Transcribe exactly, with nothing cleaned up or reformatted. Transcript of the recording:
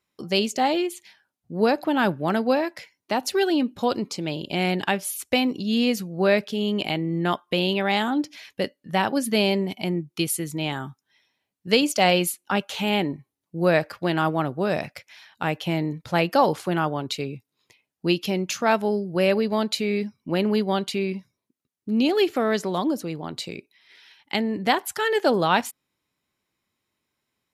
these days, work when I want to work, that's really important to me. And I've spent years working and not being around, but that was then and this is now. These days, I can work when I want to work. I can play golf when I want to. We can travel where we want to, when we want to, nearly for as long as we want to. And that's kind of the life.